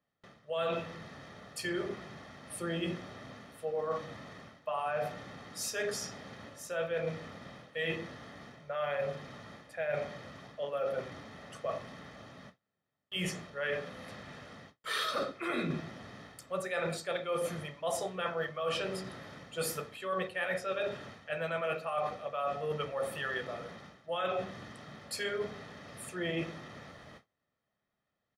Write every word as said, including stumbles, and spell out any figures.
One, two, three, four, five, six, seven, eight, nine, ten, eleven, twelve. Easy, right? Once again, I'm just going to go through the muscle memory motions, just the pure mechanics of it, and then I'm going to talk about a little bit more theory about it. One, two, three,